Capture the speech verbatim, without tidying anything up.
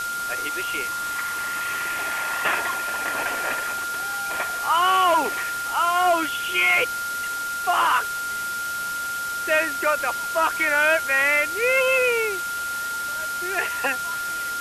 Ahí vicino. Oh! Oh shit! Fuck! That's got the fucking hurt, man!